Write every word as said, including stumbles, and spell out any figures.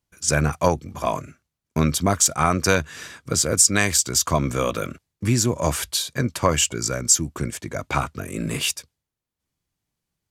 seine Augenbrauen. Und Max ahnte, was als nächstes kommen würde. Wie so oft enttäuschte sein zukünftiger Partner ihn nicht.